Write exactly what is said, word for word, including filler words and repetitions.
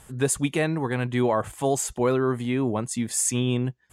this weekend we're going to do our full spoiler review once you've seen